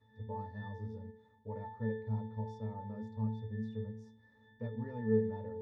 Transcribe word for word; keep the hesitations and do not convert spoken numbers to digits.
to buy houses and what our credit card costs are and those types of instruments that really, really matter.